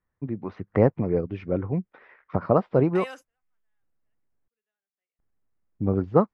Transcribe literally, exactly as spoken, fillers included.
بيبقوا ستات ما بياخدوش بالهم، فخلاص طريق بيقف. ايوه الصراحه انا ما بالظبط.